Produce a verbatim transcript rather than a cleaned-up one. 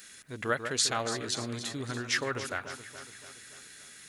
The director's salary is only two hundred short of that.